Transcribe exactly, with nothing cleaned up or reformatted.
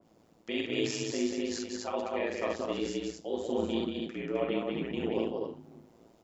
Basic Southwest subsidies also need periodic renewal.